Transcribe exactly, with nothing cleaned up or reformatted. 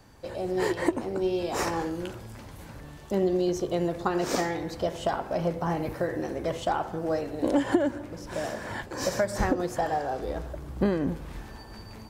In the in the um, in the museum, in the planetarium's gift shop, I hid behind a curtain in the gift shop and waited. It was good. The first time we said I love you. Mm.